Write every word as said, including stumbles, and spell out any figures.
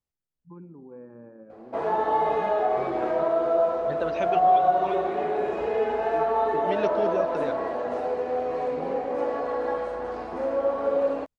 و... انت بتحب الكوره؟ مين اللي كودي اكتر يعني؟